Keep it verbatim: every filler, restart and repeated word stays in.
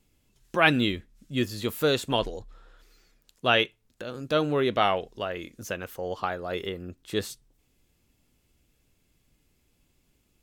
brand new, this is your first model, like, don't, don't worry about, like, zenithal highlighting, just